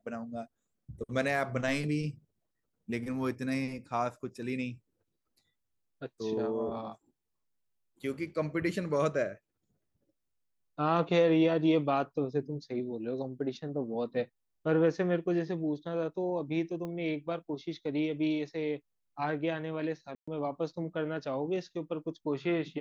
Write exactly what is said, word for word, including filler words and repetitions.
बनाऊंगा। तो मैंने ऐप बनाई भी, लेकिन वो इतने खास कुछ चली नहीं। अच्छा। तो क्योंकि कंपटीशन बहुत है। हाँ खैर यार, ये बात तो वैसे तुम सही बोल रहे हो, कंपटीशन तो बहुत है। पर वैसे मेरे को जैसे पूछना था, तो अभी तो तुमने एक बार कोशिश करी, अभी ऐसे आगे आने वाले साल में वापस तुम करना चाहोगे इसके ऊपर कुछ कोशिश,